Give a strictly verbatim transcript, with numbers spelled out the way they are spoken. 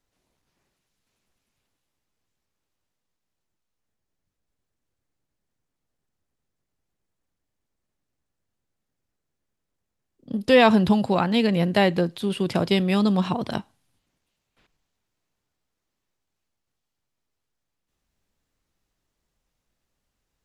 嗯对啊，很痛苦啊，那个年代的住宿条件没有那么好的。